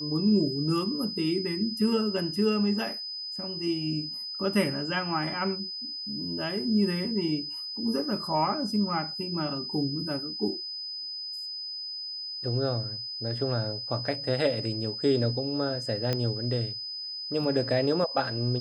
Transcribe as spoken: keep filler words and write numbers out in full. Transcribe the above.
muốn ngủ nướng một tí đến trưa, gần trưa mới dậy, xong thì có thể là ra ngoài ăn. Đấy, như thế thì cũng rất là khó sinh hoạt khi mà ở cùng với cả các cụ. Đúng rồi, nói chung là khoảng cách thế hệ thì nhiều khi nó cũng xảy ra nhiều vấn đề. Nhưng mà được cái nếu mà bạn mình